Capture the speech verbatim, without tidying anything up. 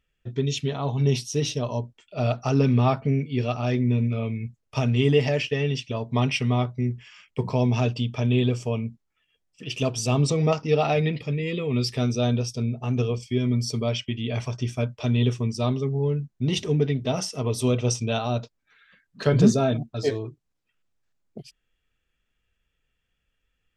Bin ich mir auch nicht sicher, ob äh, alle Marken ihre eigenen ähm, Paneele herstellen. Ich glaube, manche Marken bekommen halt die Paneele von, ich glaube, Samsung macht ihre eigenen Paneele und es kann sein, dass dann andere Firmen zum Beispiel, die einfach die Fa- Paneele von Samsung holen. Nicht unbedingt das, aber so etwas in der Art könnte Mhm. sein. Okay. Also